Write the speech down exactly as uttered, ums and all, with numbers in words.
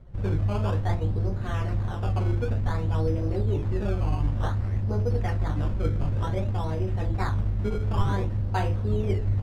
คือข้อหน่อยใจของคุณลูกค้านะคะตอนนี้ผู้จัดการเรายังไม่อยู่ที่โรงแรมค่ะเมื่อผู้จัดการกลับมาเกิดความเรียบร้อยดิฉันจะดูต้อยไปที่